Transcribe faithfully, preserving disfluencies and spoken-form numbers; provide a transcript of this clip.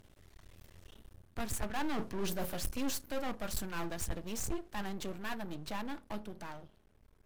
Percebran el plus de festius tot el personal de servici, tant en jornada mitjana o total.